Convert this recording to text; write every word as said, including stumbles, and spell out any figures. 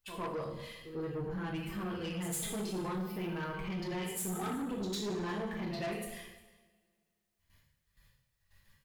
problem. The Liberal Party currently has twenty-one female candidates and one hundred and two male candidates.